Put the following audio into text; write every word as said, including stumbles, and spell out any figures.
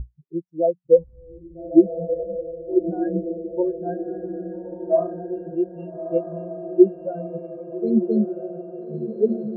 It's like the four times, four times, sharp, hitting, hitting, three times, same thing.